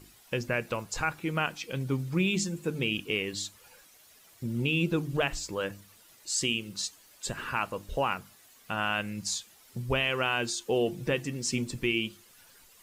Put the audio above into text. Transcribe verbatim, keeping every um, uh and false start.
as their Dontaku match, and the reason for me is neither wrestler seemed to have a plan, and whereas, or there didn't seem to be